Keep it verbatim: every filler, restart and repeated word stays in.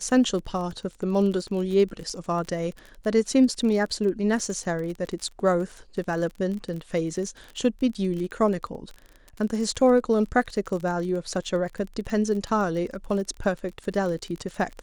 essential part of the mundus muliebris of our day that it seems to me absolutely necessary that its growth, development, and phases should be duly chronicled, and the historical and practical value of such a record depends entirely upon its perfect fidelity to fact.